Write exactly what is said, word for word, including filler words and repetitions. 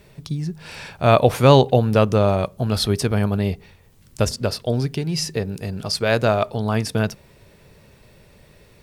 kiezen. Uh, ofwel omdat, uh, omdat zoiets hebben van, ja, maar nee, dat is, dat is onze kennis. En, en als wij dat online smijten,